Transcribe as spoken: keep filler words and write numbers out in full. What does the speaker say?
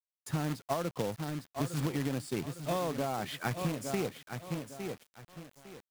Times article. Times this is what you're going to see. Oh gosh, I can't see it. I can't see it. I can't see it.